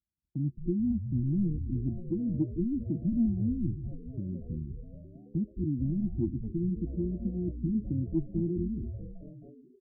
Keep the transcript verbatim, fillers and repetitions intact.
And it's been for me is a big difference of hidden ways. That's what a radical is trying to call to our attention at this part of life.